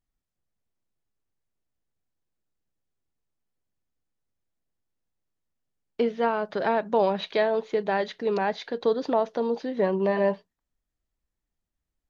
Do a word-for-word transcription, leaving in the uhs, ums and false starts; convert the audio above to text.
Exato. Ah, bom, acho que a ansiedade climática todos nós estamos vivendo, né?